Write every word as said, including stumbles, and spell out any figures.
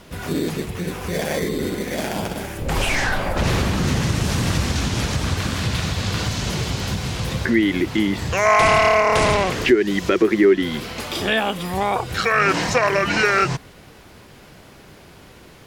Quill is ah Johnny Babrioli. Crève-toi! Crève, sale alien!